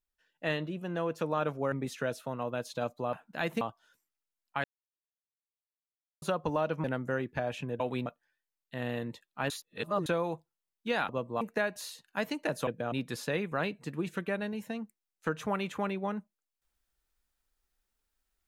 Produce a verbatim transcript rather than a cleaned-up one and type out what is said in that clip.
And even though it's a lot of work and be stressful and all that stuff, blah, I think uh, I up a lot of them, and I'm very passionate. And I so yeah, blah blah. I think that's I think that's all about need to say, right? Did we forget anything for twenty twenty-one?